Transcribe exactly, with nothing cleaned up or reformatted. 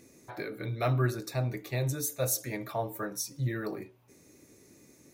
And members attend the Kansas Thespian Conference yearly.